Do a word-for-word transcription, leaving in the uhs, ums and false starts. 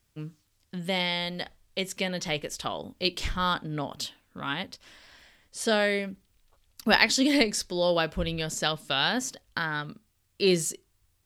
then it's going to take its toll. It can't not, right? So we're actually going to explore why putting yourself first um, is